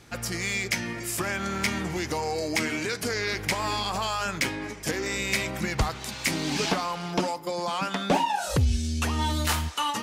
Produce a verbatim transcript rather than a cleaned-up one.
Friend, we go, will you take my hand? Take me back to the Jam Rock land.